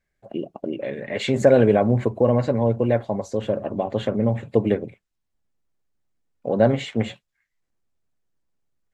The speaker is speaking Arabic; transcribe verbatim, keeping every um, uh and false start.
ال ال- عشرين سنه اللي بيلعبون في الكوره مثلا هو يكون لعب خمستاشر اربعتاشر منهم في التوب ليفل. وده مش مش